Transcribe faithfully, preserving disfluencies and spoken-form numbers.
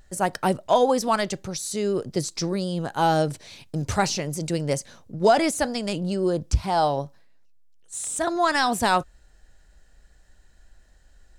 It's like, I've always wanted to pursue this dream of impressions and doing this. What is something that you would tell someone else out